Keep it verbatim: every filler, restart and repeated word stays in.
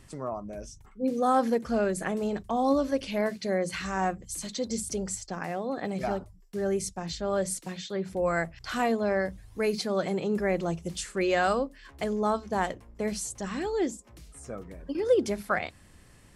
on this. We love the clothes. I mean, all of the characters have such a distinct style, and I yeah. feel like really special, especially for Tyler, Rachel, and Ingrid, like the trio. I love that their style is so good, clearly different.